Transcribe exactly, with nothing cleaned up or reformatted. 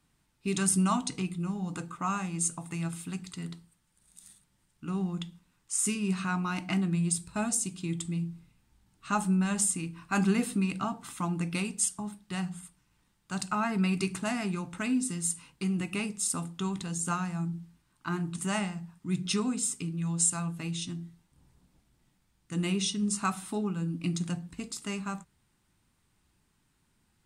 He does not ignore the cries of the afflicted. Lord, see how my enemies persecute me. Have mercy and lift me up from the gates of death, that I may declare your praises in the gates of daughter Zion, and there rejoice in your salvation. The nations have fallen into the pit they have